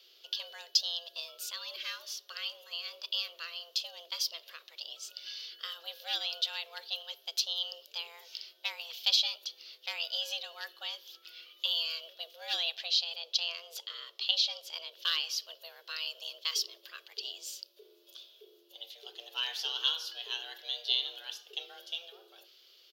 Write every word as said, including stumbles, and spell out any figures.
The Kimbrough team in selling a house, buying land, and buying two investment properties. Uh, we've really enjoyed working with the team. They're very efficient, very easy to work with, and we've really appreciated Jan's uh, patience and advice when we were buying the investment properties. And if you're looking to buy or sell a house, we highly recommend Jan and the rest of the Kimbrough team to work with.